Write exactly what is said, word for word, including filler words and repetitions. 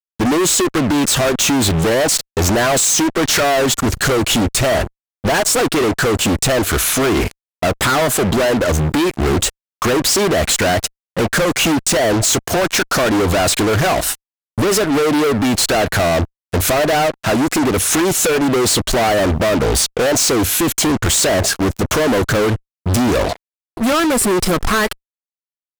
The new SuperBeets Heart Chews Advanced is now supercharged with Co Q ten. That's like getting Co Q ten for free. A powerful blend of beetroot, grapeseed extract, and Co Q ten support your cardiovascular health. Visit radio beets dot com and find out how you can get a free thirty day supply on bundles and save fifteen percent with the promo code DEAL. You're listening to a podcast